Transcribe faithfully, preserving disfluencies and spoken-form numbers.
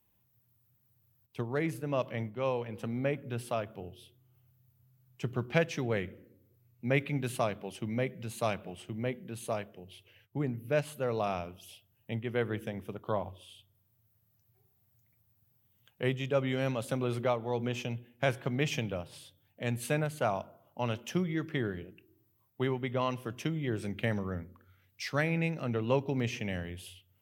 to raise them up and go and to make disciples, to perpetuate making disciples who make disciples, who make disciples, who invest their lives and give everything for the cross. A G W M, Assemblies of God World Mission, has commissioned us and sent us out on a two-year period. We will be gone for two years in Cameroon, training under local missionaries